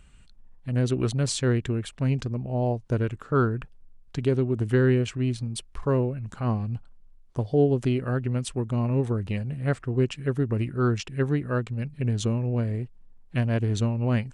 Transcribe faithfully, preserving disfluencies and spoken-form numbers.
and as it was necessary to explain to them all that had occurred, together with the various reasons pro and con, the whole of the arguments were gone over again, after which everybody urged every argument in his own way and at his own length.